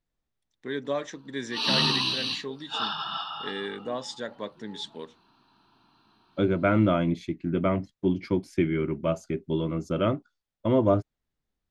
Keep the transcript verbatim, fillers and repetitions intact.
Böyle daha çok bir de zeka gerektiren bir şey olduğu için e, daha sıcak baktığım bir spor. Aga ben de aynı şekilde. Ben futbolu çok seviyorum basketbola nazaran. Ama